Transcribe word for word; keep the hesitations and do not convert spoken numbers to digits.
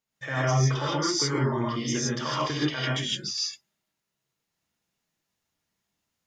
has common square monkeys and tufted capuchins.